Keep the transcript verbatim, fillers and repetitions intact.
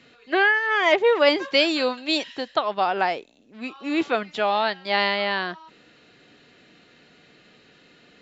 No, no, no. Every Wednesday you meet to talk about like we we from John. Ya, ya, ya.